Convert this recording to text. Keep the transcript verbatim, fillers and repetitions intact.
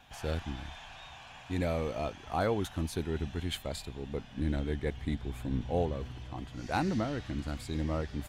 Certainly. You know, uh, I always consider it a British festival, but, you know, they get people from all over the continent, and Americans. I've seen American